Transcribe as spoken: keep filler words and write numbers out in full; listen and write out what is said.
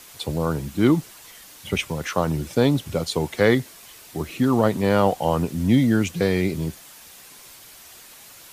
to learn and do, especially when I try new things, but that's okay. We're here right now on New Year's Day, and if